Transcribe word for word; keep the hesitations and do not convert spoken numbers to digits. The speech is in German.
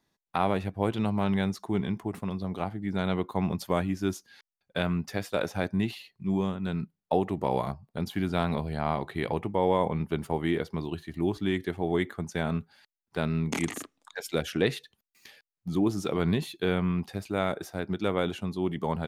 Aber ich habe heute nochmal einen ganz coolen Input von unserem Grafikdesigner bekommen. Und zwar hieß es, ähm, Tesla ist halt nicht nur ein Autobauer. Ganz viele sagen auch, ja, okay, Autobauer. Und wenn V W erstmal so richtig loslegt, der V W-Konzern, dann geht es Tesla schlecht. So ist es aber nicht. Ähm, Tesla ist halt mittlerweile schon so, die bauen halt